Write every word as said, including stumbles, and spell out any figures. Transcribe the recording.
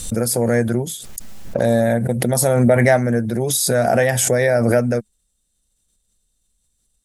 مدرسة ورايا دروس. آه كنت مثلا برجع من الدروس، آه، اريح شوية اتغدى